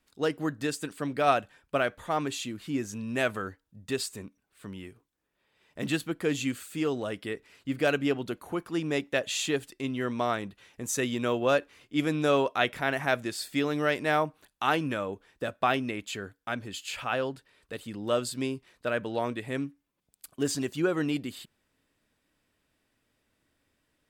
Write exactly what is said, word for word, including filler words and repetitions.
like we're distant from God, but I promise you, he is never distant from you. And just because you feel like it, you've got to be able to quickly make that shift in your mind and say, you know what? Even though I kind of have this feeling right now, I know that by nature, I'm his child, that he loves me, that I belong to him. Listen, if you ever need to hear